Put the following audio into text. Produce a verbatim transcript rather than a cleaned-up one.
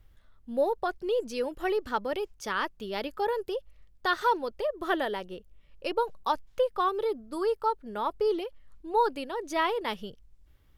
ମୋ ପତ୍ନୀ ଯେଉଁଭଳି ଭାବରେ ଚା' ତିଆରି କରନ୍ତି, ତାହା ମୋତେ ଭଲ ଲାଗେ ଏବଂ ଅତି କମ୍‌ରେ ଦୁଇ କପ୍ ନ ପିଇଲେ ମୋ ଦିନ ଯାଏ ନାହିଁ।